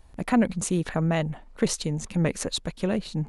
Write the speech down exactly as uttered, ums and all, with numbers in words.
I cannot conceive how men, Christians, can make such speculation.